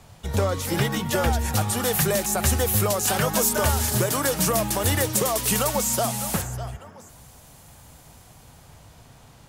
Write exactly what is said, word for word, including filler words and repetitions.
Dodge, you need the judge. I do the flex, I do the floss, I don't go stop. But do the drop, money they talk, you know what's up.